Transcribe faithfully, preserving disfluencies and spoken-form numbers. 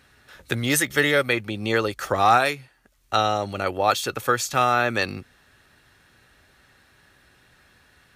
The music video made me nearly cry um, when I watched it the first time, and